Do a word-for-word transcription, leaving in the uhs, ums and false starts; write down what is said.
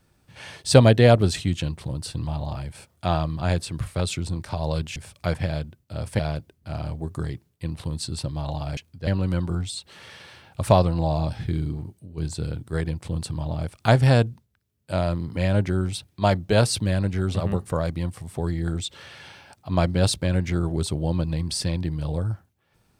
So my dad was a huge influence in my life. Um, I had some professors in college. I've had uh, that uh, were great influences in my life. Family members, a father-in-law who was a great influence in my life. I've had um, managers. My best managers, mm-hmm. I worked for I B M for four years. My best manager was a woman named Sandy Miller.